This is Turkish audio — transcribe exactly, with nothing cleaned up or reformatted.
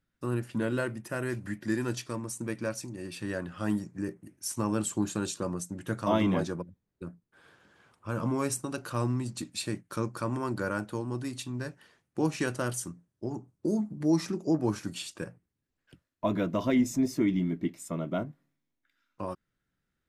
Hani finaller biter ve bütlerin açıklanmasını beklersin ya şey yani hangi sınavların sonuçlarının açıklanmasını büte kaldım mı Aynen. acaba? Hani ama o esnada kalmayacak şey kalıp kalmaman garanti olmadığı için de boş yatarsın. O o boşluk o boşluk işte. Aga daha iyisini söyleyeyim mi peki sana ben?